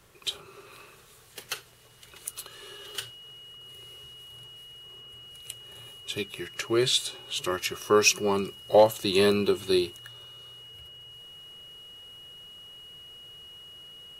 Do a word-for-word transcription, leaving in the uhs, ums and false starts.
Take your twist, start your first one off the end of the